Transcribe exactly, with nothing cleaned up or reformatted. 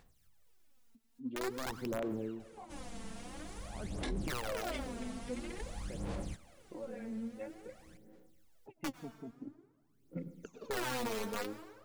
जो मैं फिलहाल भाई और